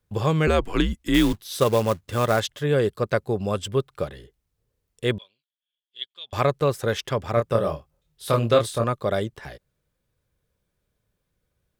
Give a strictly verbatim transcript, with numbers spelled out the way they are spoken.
କୁମ୍ଭମେଳା ଭଳି ଏ ଉତ୍ସବ ମଧ୍ୟ ରାଷ୍ଟ୍ରୀୟ ଏକତାକୁ ମଜବୁତ୍ କରେ ଏବଂ ଏକ ଭାରତ ଶ୍ରେଷ୍ଠ ଭାରତର ସଂଦର୍ଶନ କରାଇଥାଏ ।